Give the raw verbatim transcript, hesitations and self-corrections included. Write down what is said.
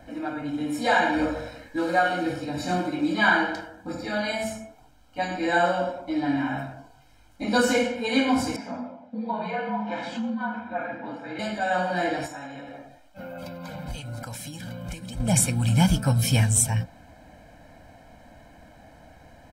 el tema penitenciario, lograr la investigación criminal, cuestiones que han quedado en la nada. Entonces queremos eso, un gobierno que asuma la responsabilidad en cada una de las áreas. ENCOFIR te brinda seguridad y confianza.